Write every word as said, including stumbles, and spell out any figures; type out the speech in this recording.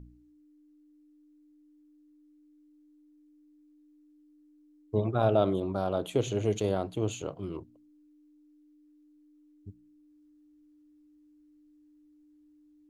明白了，明白了，确实是这样，就是嗯。